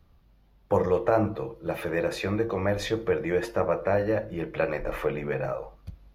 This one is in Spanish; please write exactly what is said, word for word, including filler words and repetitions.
Por lo tanto, la Federación de Comercio perdió esta batalla y el planeta fue liberado.